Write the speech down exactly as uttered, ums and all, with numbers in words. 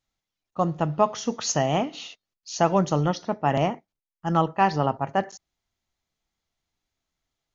Com tampoc succeeix, segons el nostre parer, en el cas de l'apartat